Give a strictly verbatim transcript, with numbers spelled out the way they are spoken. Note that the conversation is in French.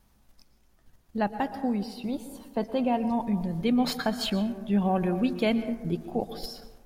La patrouille suisse fait également une démonstration durant le week-end des courses.